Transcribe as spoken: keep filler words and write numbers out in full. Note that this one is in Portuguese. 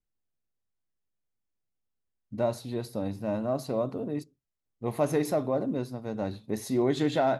Dar sugestões, né? Nossa, eu adorei isso. Vou fazer isso agora mesmo, na verdade. Ver se hoje eu já,